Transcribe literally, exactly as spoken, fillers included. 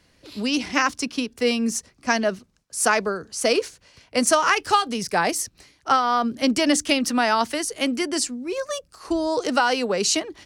we have to keep things kind of cyber safe. And so I called these guys, um, and Dennis came to my office and did this really cool evaluation